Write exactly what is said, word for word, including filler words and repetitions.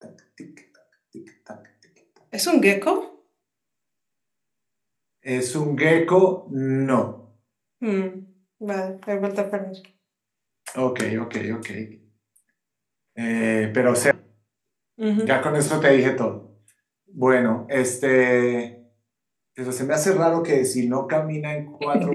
¿Es un gecko? ¿Es un gecko? No. Mm, vale, he vuelto a perder. Ok, ok, ok. Eh, pero o sea, uh-huh. Ya con eso te dije todo. Bueno, este... Eso se me hace raro que si no camina en cuatro